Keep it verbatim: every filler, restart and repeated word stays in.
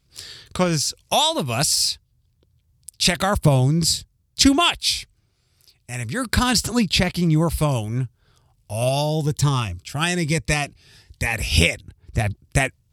Because all of us check our phones too much. And if you're constantly checking your phone all the time, trying to get that that hit, that that